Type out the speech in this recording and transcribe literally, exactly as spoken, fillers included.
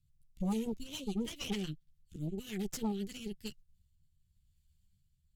போயும் போல இந்த வீடா ரொம்ப அழைச்ச மாதிரி இருக்கு.